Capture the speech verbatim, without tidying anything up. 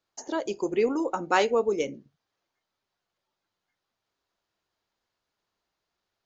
I cobriu-lo amb aigua bullent.